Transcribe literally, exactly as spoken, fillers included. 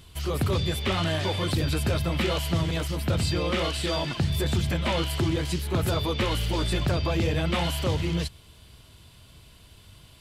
Zgodnie z planem, pochodź wiem, że z każdą wiosną ja znów stać się orosią. Chcesz czuć ten old school, jak jeep składza wodostwo. Cięta bajera non stop i myśl